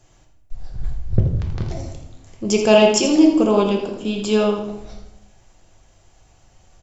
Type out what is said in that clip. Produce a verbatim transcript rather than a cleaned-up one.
декоративный кролик видео